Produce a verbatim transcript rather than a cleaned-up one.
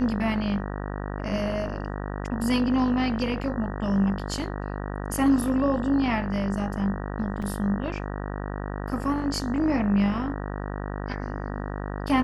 gibi hani e, çok zengin olmaya gerek yok mutlu olmak için. Sen huzurlu olduğun yerde zaten mutlusundur. Kafanın içi bilmiyorum ya.